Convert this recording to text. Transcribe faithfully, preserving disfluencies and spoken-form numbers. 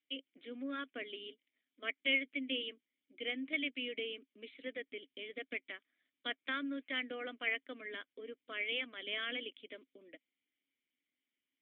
ജുമുഅ പള്ളിയിൽ വട്ടെഴുത്തിന്റെയും ഗ്രന്ഥലിപിയുടെയും മിശ്രിതത്തിൽ എഴുതപ്പെട്ട പത്താം നൂറ്റാണ്ടോളം പഴക്കമുള്ള ഒരു പഴയ മലയാള ലിഖിതം ഉണ്ട്.